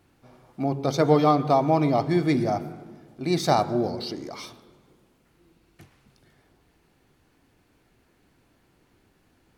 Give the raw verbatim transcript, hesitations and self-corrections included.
mutta se voi antaa monia hyviä lisävuosia.